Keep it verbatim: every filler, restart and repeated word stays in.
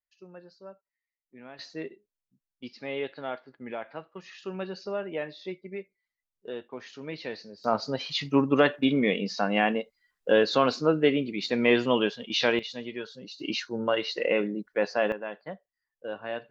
koşuşturmacası var. Üniversite bitmeye yakın artık mülakat koşuşturmacası var. Yani sürekli bir e, koşturma içerisindesin. Aslında hiç durdurak bilmiyor insan. Yani e, sonrasında da dediğin gibi işte mezun oluyorsun, iş arayışına giriyorsun, işte iş bulma, işte evlilik vesaire derken e, hayat